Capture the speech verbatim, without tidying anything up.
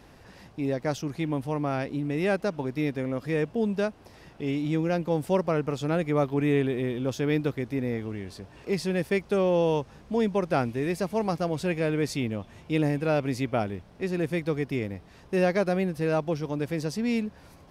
y de acá surgimos en forma inmediata porque tiene tecnología de punta y un gran confort para el personal que va a cubrir el, los eventos que tiene que cubrirse. Es un efecto muy importante, de esa forma estamos cerca del vecino y en las entradas principales, es el efecto que tiene. Desde acá también se da apoyo con defensa civil,